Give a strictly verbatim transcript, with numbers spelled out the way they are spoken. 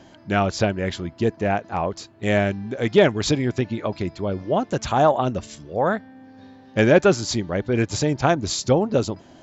Now it's time to actually get that out. And again, we're sitting here thinking, okay, do I want the tile on the floor? And that doesn't seem right. But at the same time, the stone doesn't